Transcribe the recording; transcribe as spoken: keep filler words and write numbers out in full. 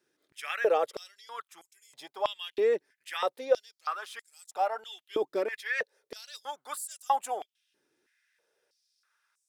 જ્યારે રાજકારણીઓ ચૂંટણી જીતવા માટે જાતિ અને પ્રાદેશિક રાજકારણનો ઉપયોગ કરે છે ત્યારે હું ગુસ્સે થાઉં છું.